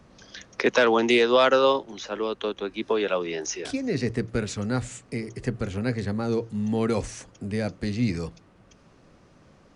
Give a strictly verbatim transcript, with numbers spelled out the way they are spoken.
¿Qué tal? Buen día, Eduardo. Un saludo a todo tu equipo y a la audiencia. ¿Quién es este personaje, este personaje llamado Morov, de apellido?